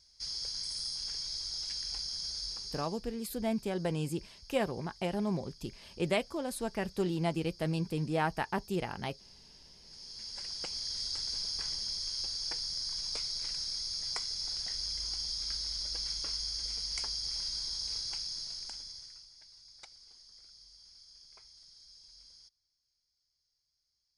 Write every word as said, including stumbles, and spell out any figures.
Trovo per gli studenti albanesi, che a Roma erano molti, ed ecco la sua cartolina direttamente inviata a Tirana.